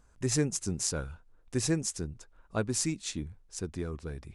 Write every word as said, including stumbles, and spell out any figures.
This instant, sir, this instant, I beseech you, said the old lady.